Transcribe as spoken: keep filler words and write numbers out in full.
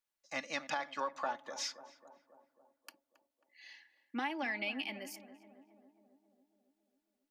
and impact your practice? My learning in this